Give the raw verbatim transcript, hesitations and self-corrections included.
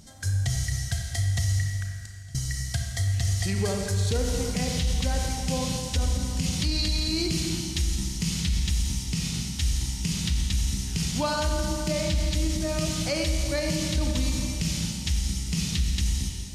He was searching and grabbing for something to eat. One day he fell eight grades a week.